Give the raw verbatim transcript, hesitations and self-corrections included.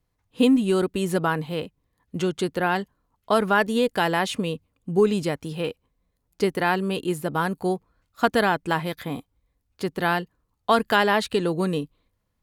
ہند یورپی زبان ہے جو چترال اور وادی کالاش میں بولی جاتی ہے چترال میں اس زبان کو خطرات لاحق ہیں چترال اور کالاش کے لوگوں نے